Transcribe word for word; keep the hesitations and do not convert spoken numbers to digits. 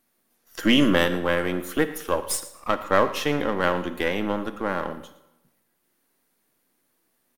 Three men wearing flip-flops are crouching around a game on the ground.